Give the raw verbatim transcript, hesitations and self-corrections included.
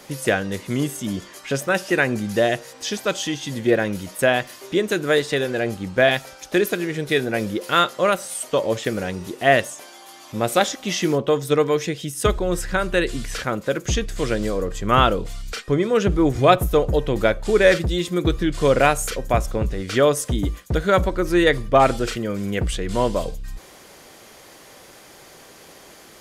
oficjalnych misji. szesnaście rangi D, trzysta trzydzieści dwie rangi C, pięćset dwadzieścia jeden rangi B, czterysta dziewięćdziesiąt jeden rangi A oraz sto osiem rangi S. Masashi Kishimoto wzorował się Hisoką z Hunter x Hunter przy tworzeniu Orochimaru. Pomimo, że był władcą Otogakure, widzieliśmy go tylko raz z opaską tej wioski. To chyba pokazuje, jak bardzo się nią nie przejmował.